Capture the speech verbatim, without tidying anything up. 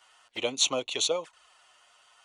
You don't smoke yourself?